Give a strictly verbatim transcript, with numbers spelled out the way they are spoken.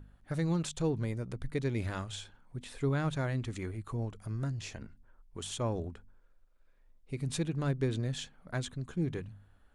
Having once told me that the Piccadilly house, which throughout our interview he called a mansion, was sold, he considered my business as concluded,